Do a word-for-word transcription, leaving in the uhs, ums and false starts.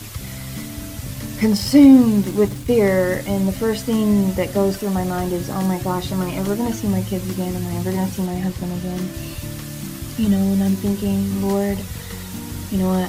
consumed with fear, and the first thing that goes through my mind is, oh my gosh, am I ever going to see my kids again? Am I ever going to see my husband again? You know, and I'm thinking, Lord, you know what,